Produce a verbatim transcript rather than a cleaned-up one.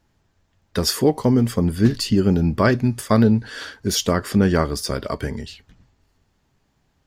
Das Vorkommen von Wildtieren in beiden Pfannen ist stark von der Jahreszeit abhängig.